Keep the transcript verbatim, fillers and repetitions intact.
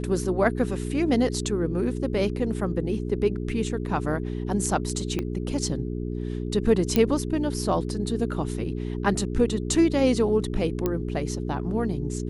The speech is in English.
It was the work of a few minutes to remove the bacon from beneath the big pewter cover and substitute the kitten, to put a tablespoon of salt into the coffee, and to put a two days old paper in place of that morning's.